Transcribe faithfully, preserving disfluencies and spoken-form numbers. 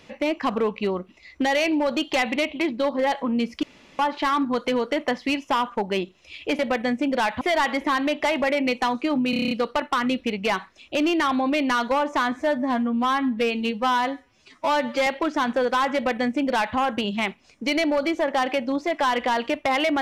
खबरों की ओर। Narendra Modi cabinet list दो हज़ार उन्नीस की शाम होते होते तस्वीर साफ हो गई। इसे वर्धन सिंह राठौर से राजस्थान में कई बड़े नेताओं की उम्मीदों पर पानी फिर गया। इन्हीं नामों में नागौर सांसद हनुमान बेनीवाल और जयपुर सांसद राज्यवर्धन सिंह राठौर भी हैं, जिन्हें मोदी सरकार के दूसरे कार्यकाल के पहले